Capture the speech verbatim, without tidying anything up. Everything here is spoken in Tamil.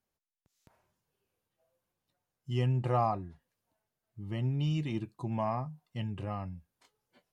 என்றாள். "வெந்நீர் இருக்குமா" என்றான்.